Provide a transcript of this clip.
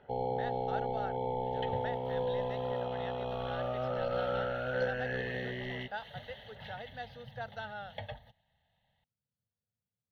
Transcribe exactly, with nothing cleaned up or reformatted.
ਮੈਂ ਹਰ ਵਾਰ ਜਦੋਂ ਮੈਂ ਹੈਮਲੇ ਦੇ ਖਿਡੌਣਿਆਂ ਦੀ ਦੁਕਾਨ ਵਿੱਚ ਜਾਂਦਾ ਹਾਂ ਤਾਂ ਮੈਂ ਖੁਦ ਨੂੰ ਛੋਟਾ ਅਤੇ ਉਤਸ਼ਾਹਿਤ ਮਹਿਸੂਸ ਕਰਦਾ ਹਾਂ।